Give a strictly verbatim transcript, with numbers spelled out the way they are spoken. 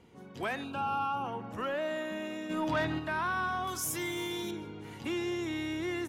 When thou pray, when thou see,